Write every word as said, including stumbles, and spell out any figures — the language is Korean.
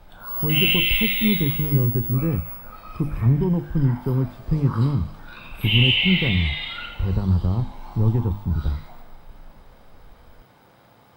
어, 이제 곧 팔순이 되시는 연세신데 그 강도 높은 일정을 집행해주는 그분의 심장이 대단하다 여겨졌습니다.